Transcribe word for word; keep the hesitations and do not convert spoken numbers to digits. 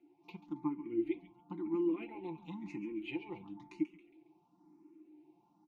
kept the boat moving, but it relied on an engine and generator to keep